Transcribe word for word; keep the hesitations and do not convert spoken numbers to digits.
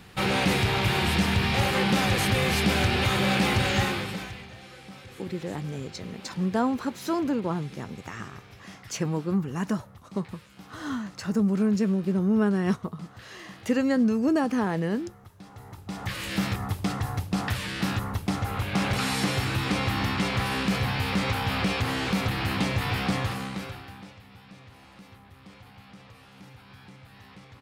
우리를 안내해주는 정다운 팝송들과 함께합니다. 제목은 몰라도 저도 모르는 제목이 너무 많아요. 들으면 누구나 다 아는